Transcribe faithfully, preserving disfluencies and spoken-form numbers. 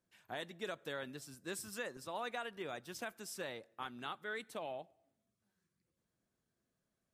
I had to get up there, and this is this is it. This is all I got to do. I just have to say, I'm not very tall.